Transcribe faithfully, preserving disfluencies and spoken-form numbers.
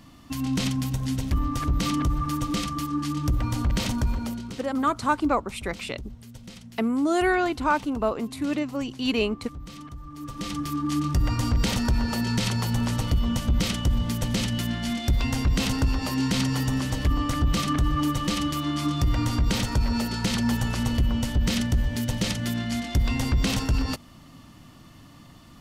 But I'm not talking about restriction. I'm literally talking about intuitively eating to...